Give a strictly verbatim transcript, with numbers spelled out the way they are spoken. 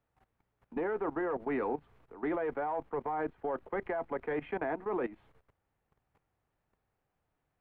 Near the rear wheels, the relay valve provides for quick application and release